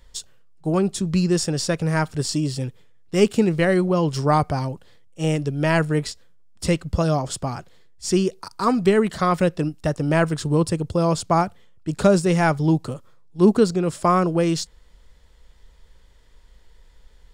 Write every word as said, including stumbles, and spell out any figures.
going to be this in the second half of the season, they can very well drop out and the Mavericks take a playoff spot. See, I'm very confident that the Mavericks will take a playoff spot because they have Luka. Luka's going to find ways